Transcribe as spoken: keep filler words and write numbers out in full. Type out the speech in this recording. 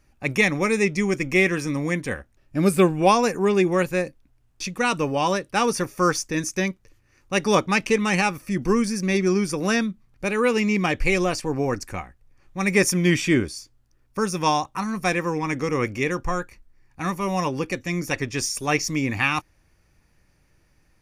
Again, what do they do with the gators in the winter? And was the wallet really worth it? She grabbed the wallet. That was her first instinct. Like, look, my kid might have a few bruises, maybe lose a limb, but I really need my Payless Rewards card. Want to get some new shoes. First of all, I don't know if I'd ever want to go to a gator park. I don't know if I want to look at things that could just slice me in half.